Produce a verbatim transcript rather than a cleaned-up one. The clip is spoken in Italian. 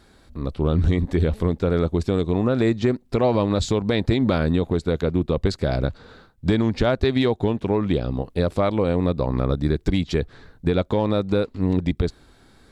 naturalmente affrontare la questione con una legge, trova un assorbente in bagno, questo è accaduto a Pescara, denunciatevi o controlliamo, e a farlo è una donna, la direttrice della Conad di Pescara.